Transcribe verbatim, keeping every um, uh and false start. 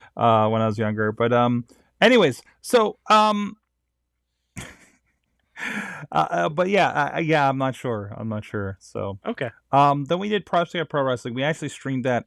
uh, when I was younger. But um, anyways, so um, uh, but yeah, uh, yeah, I'm not sure. I'm not sure. So Okay. um, then we did Project Pro Wrestling. We actually streamed that